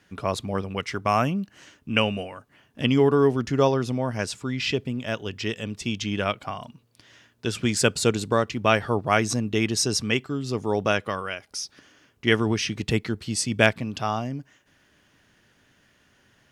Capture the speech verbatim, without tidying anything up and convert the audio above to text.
cost more than what you're buying, no more. Any order over two dollars or more has free shipping at legit m t g dot com. This week's episode is brought to you by Horizon Datasys, makers of Rollback R X. Do you ever wish you could take your P C back in time